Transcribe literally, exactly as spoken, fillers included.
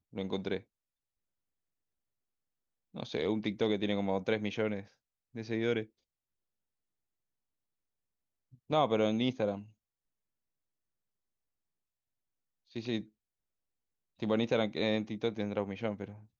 Lo encontré. No sé, un TikTok que tiene como tres millones de seguidores. No, pero en Instagram. Sí, sí. Tipo en Instagram, en TikTok tendrá un millón, pero.